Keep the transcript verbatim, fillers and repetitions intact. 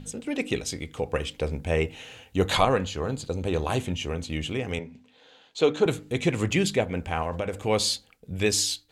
So it's ridiculous. A corporation doesn't pay your car insurance. It doesn't pay your life insurance usually. I mean, so it could have it could have reduced government power. But of course, this